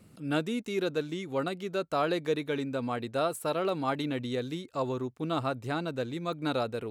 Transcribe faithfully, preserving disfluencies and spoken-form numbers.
ನದೀತೀರದಲ್ಲಿ ಒಣಗಿದ ತಾಳೆಗರಿಗಳಿಂದ ಮಾಡಿದ ಸರಳ ಮಾಡಿನಡಿಯಲ್ಲಿ ಅವರು ಪುನಃ ಧ್ಯಾನದಲ್ಲಿ ಮಗ್ನರಾದರು.